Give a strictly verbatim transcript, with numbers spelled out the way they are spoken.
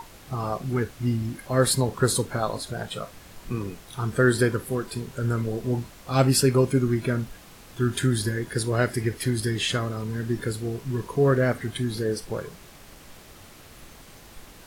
uh, with the Arsenal Crystal Palace matchup mm. on Thursday the fourteenth. And then we'll, we'll obviously go through the weekend through Tuesday, because we'll have to give Tuesday's shout on there because we'll record after Tuesday is played.